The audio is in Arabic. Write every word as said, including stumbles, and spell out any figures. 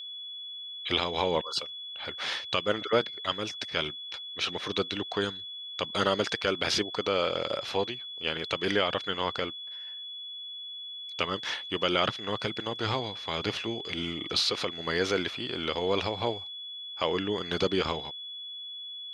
الهوهوة مثلا. حلو. طب انا دلوقتي عملت كلب، مش المفروض اديله قيم؟ طب انا عملت كلب هسيبه كده فاضي يعني؟ طب ايه اللي يعرفني ان هو كلب؟ تمام. يبقى اللي يعرفني ان هو كلب ان هو بيهوهو، فهضيف له ال- الصفة المميزة اللي فيه اللي هو الهوهوة. هقول له ان ده بيهوهو.